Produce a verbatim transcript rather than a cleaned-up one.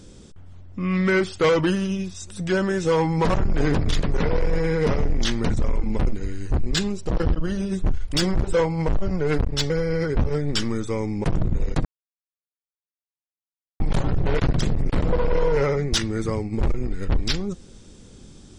Mister Beast, give me some money, man, give me some money. Mister Beast, give me some money, man, give me some money. Give me some money.